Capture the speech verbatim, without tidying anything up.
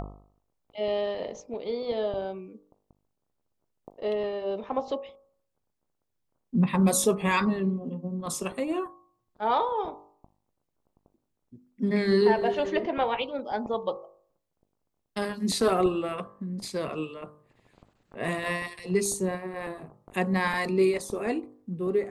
آه اسمه ايه؟ آم، آه محمد صبحي. محمد صبحي عامل الم- المسرحية؟ اه. هبقى اشوف لك ال- المواعيد ونبقى نظبط بقى. إن شاء الله إن شاء الله. آه لسه. أنا ليا سؤال دوري.